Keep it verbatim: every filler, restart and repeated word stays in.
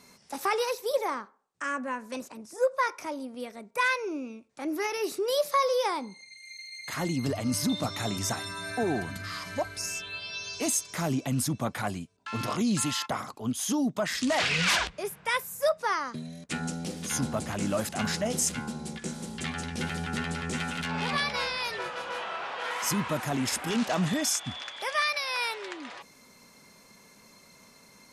Da verliere ich wieder. Aber wenn ich ein Super-Kalli wäre, dann, dann würde ich nie verlieren. Kalli will ein Super-Kalli sein. Und schwupps, ist Kalli ein Super-Kalli. Und riesig stark und super schnell. Ist das super? Super-Kalli läuft am schnellsten. Gewonnen! Super-Kalli springt am höchsten.